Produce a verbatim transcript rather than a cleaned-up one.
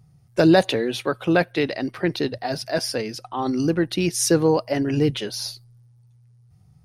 The letters were collected and printed as essays on liberty, civil and religious.